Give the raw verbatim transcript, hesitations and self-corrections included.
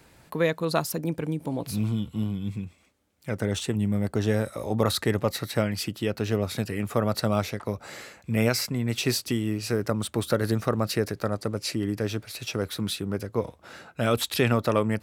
Takový jako zásadní první pomoc. Mm-hmm, mm-hmm. Já tady ještě vnímám, jako, že obrovský dopad sociálních sítí a to, že vlastně ty informace máš jako nejasný, nečistý, je tam spousta dezinformací a ty to na tebe cílí, takže prostě člověk se musí umět jako neodstřihnout, ale umět